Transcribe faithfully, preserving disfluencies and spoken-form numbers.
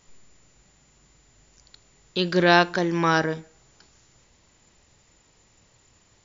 игра кальмары